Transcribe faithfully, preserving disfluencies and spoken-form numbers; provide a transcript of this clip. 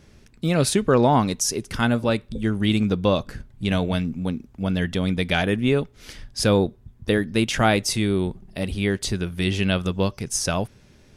you know, super long. It's it's kind of like you're reading the book, you know, when when, when they're doing the guided view. So they they try to adhere to the vision of the book itself.